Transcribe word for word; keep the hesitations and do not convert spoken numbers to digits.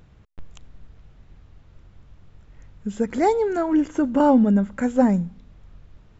заглянем на улицу баумана в казань